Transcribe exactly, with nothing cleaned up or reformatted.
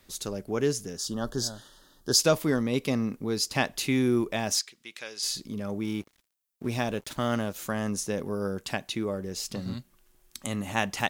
to like, what is this? You know, because yeah. the stuff we were making was tattoo-esque because, you know, we we had a ton of friends that were tattoo artists and mm-hmm. and had ta-